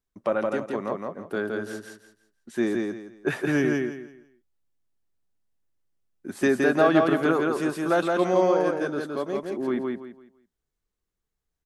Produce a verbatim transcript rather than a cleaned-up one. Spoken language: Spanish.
para el tiempo, tiempo, ¿no? Entonces, sí, sí, sí. Sí, entonces, no, yo prefiero, si es Flash como el de los cómics, uy,